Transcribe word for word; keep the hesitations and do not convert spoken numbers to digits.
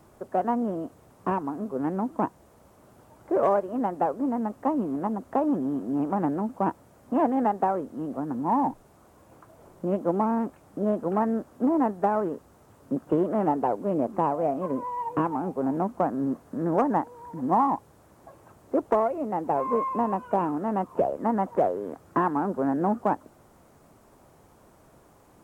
Sekarang ni, amang guna nongkwa. Ke ori na daw ni na nakain na nakain ni mana nongkwa. Ni ni na daw ni guna ngo. Ni kuma ni kuma ni na daw ni ti ni na daw ni ta we ni amang guna nongkwa nuwa na ngo. Cái bói là đầu đi, nó là cào, nó là chạy, nó là chạy, à mà cũng là nông quạt.